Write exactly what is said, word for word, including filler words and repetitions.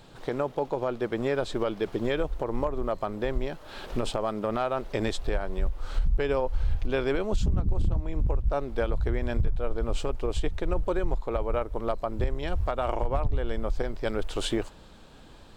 Que no pocos valdepeñeras y valdepeñeros, por mor de una pandemia, nos abandonaran en este año. Pero les debemos una cosa muy importante a los que vienen detrás de nosotros, y es que no podemos colaborar con la pandemia para robarle la inocencia a nuestros hijos.